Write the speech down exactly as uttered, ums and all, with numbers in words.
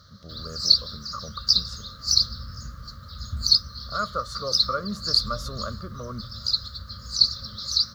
level of incompetency. After Scott Brown's dismissal and put my own